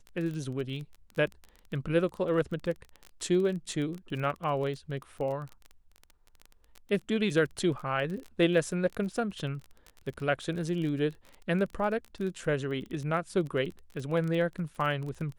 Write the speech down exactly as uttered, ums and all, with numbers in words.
it is witty that in political arithmetic, two and two do not always make four. If duties are too high, they lessen the consumption, the collection is eluded, and the product to the treasury is not so great as when they are confined within